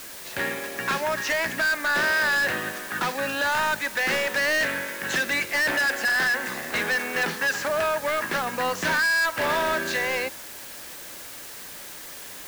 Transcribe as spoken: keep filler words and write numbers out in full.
I won't change my mind. I will love you, baby, to the end of time. Even if this whole world crumbles, I won't change.